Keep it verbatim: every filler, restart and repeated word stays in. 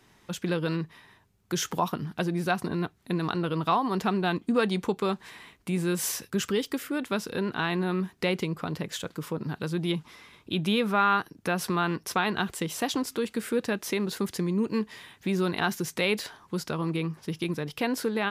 Schauspielerinnen gesprochen. Also die saßen in, in einem anderen Raum und haben dann über die Puppe dieses Gespräch geführt, was in einem Dating-Kontext stattgefunden hat. Also die Idee war, dass man zweiundachtzig Sessions durchgeführt hat, zehn bis fünfzehn Minuten, wie so ein erstes Date, wo es darum ging, sich gegenseitig kennenzulernen.